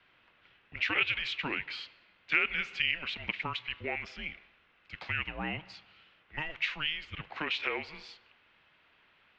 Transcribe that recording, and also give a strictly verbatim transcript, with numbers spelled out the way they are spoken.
When tragedy strikes, Dad and his team are some of the first people on the scene to clear the roads, move trees that have crushed houses.